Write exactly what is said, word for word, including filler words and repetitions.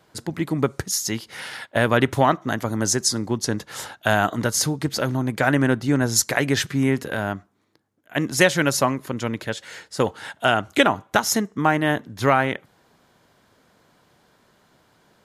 Das Publikum bepisst sich, äh, weil die Pointen einfach immer sitzen und gut sind. Äh, und dazu gibt es auch noch eine geile Melodie und es ist geil gespielt. Äh, ein sehr schöner Song von Johnny Cash. So, äh, genau, das sind meine drei